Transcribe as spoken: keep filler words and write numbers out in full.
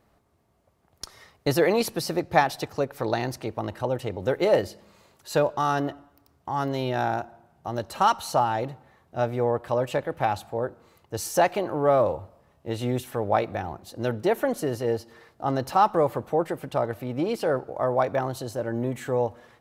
Is there any specific patch to click for landscape on the color table? There is. So on, on, the, uh, on the top side of your color checker passport, the second row is used for white balance. And the difference is, is on the top row for portrait photography, these are, are white balances that are neutral